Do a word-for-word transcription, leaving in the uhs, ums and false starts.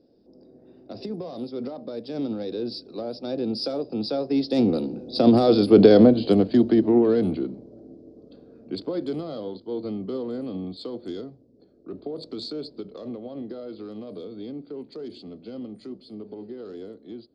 A few bombs were dropped by German raiders last night in south and southeast England. Some houses were damaged and a few people were injured. Despite denials both in Berlin and Sofia, reports persist that under one guise or another, the infiltration of German troops into Bulgaria is